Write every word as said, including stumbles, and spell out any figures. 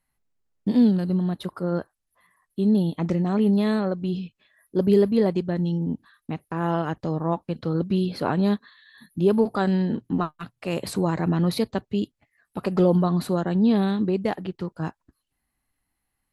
Mm-mm, lebih memacu ke ini adrenalinnya lebih lebih lebih lah dibanding metal atau rock gitu lebih soalnya dia bukan pakai suara manusia tapi pakai gelombang suaranya beda gitu Kak.